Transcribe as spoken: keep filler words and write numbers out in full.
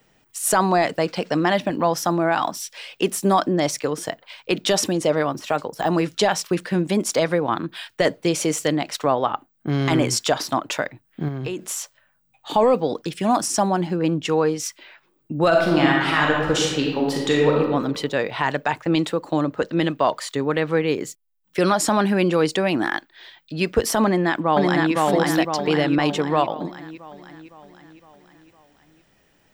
somewhere, they take the management role somewhere else. It's not in their skill set. It just means everyone struggles. And we've just, we've convinced everyone that this is the next roll up. Mm. And it's just not true. Mm. It's horrible if you're not someone who enjoys working out how to push people to do what you want them to do, how to back them into a corner, put them in a box, do whatever it is. If you're not someone who enjoys doing that, you put someone in that role and, and you force that to be their major role.